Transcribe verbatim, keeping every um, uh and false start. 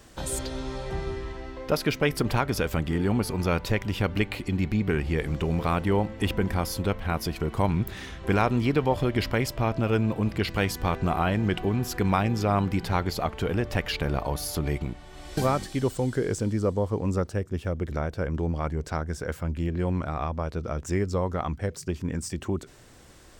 Das Gespräch zum Tagesevangelium ist unser täglicher Blick in die Bibel hier im Domradio. Ich bin Carsten Döpp, herzlich willkommen. Wir laden jede Woche Gesprächspartnerinnen und Gesprächspartner ein, mit uns gemeinsam die tagesaktuelle Textstelle auszulegen. Rat Guido Funke ist in dieser Woche unser täglicher Begleiter im Domradio Tagesevangelium. Er arbeitet als Seelsorger am Päpstlichen Institut.